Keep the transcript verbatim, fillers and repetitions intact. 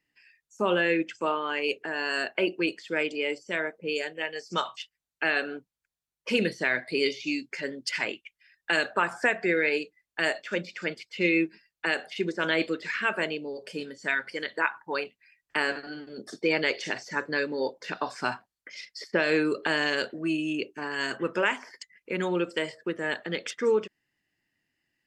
followed by uh, eight weeks radiotherapy, and then as much um, chemotherapy as you can take. Uh, by February uh, twenty twenty-two, uh, she was unable to have any more chemotherapy, and at that point, um, the N H S had no more to offer. So uh, we uh, were blessed in all of this with a, an extraordinary